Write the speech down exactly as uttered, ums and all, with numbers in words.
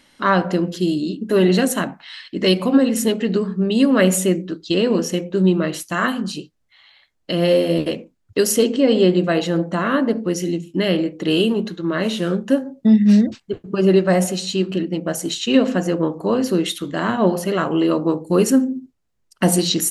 Ah, eu tenho que ir, então ele já sabe. E daí, como ele sempre dormiu mais cedo do que eu, eu sempre dormi mais tarde, é, eu sei que aí ele vai jantar, depois ele, né, ele treina e tudo mais, janta, Uhum. depois ele vai assistir o que ele tem para assistir, ou fazer alguma coisa, ou estudar, ou sei lá, ou ler alguma coisa, assistir